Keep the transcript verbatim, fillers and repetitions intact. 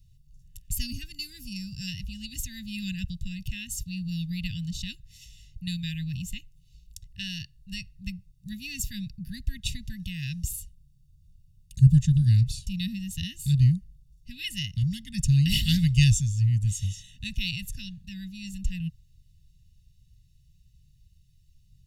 So we have a new review. Uh, if you leave us a review on Apple Podcasts, we will read it on the show, no matter what you say. Uh, the the review is from Grouper Trooper Gabs. Grouper Trooper Gabs. Do you know who this is? I do. Who is it? I'm not going to tell you. I have a guess as to who this is. Okay, it's called, the review is entitled